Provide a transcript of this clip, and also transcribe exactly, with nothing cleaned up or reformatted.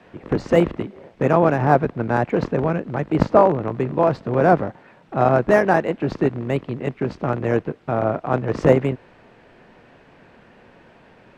for safety. They don't want to have it in the mattress. They want it, it might be stolen or be lost or whatever. Uh, they're not interested in making interest on their uh, on their savings.